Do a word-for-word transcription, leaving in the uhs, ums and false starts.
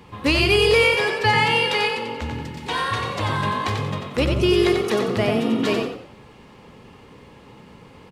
Pretty little baby, pretty little baby.